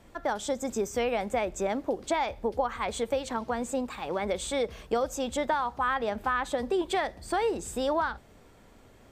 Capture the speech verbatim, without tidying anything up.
他表示自己虽然在柬埔寨，不过还是非常关心台湾的事，尤其知道花莲发生地震，所以希望